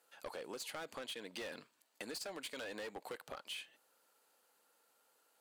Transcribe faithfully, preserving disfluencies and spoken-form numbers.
Okay, let's try punch in again. And this time we're just going to enable quick punch.